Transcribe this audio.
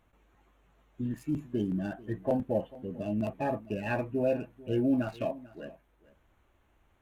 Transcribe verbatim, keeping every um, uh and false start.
Il sistema è composto da una parte hardware e una software.